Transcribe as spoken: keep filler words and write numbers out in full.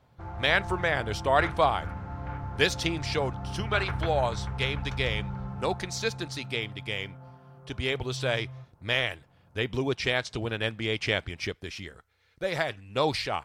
Man for man, their starting five. This team showed too many flaws game to game, no consistency game to game, to be able to say, man, they blew a chance to win an N B A championship this year. They had no shot.